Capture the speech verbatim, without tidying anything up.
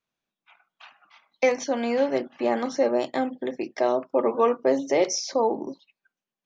El sonido del piano se ve amplificado por golpes de soul.